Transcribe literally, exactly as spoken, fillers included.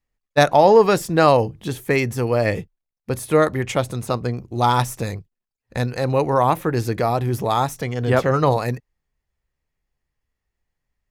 that all of us know just fades away, but store up your trust in something lasting. And and what we're offered is a God who's lasting and yep. eternal. And